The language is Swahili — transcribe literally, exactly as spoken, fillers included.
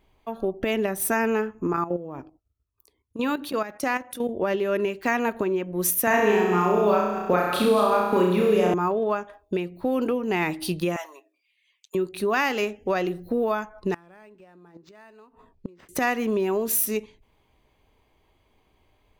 hupenda sana maua. Nyuki watatu walionekana kwenye bustani ya maua wakiwa wako juu ya maua mekundu na ya kijani. Nyuki wale walikuwa na rangi ya manjano, mistari myeusi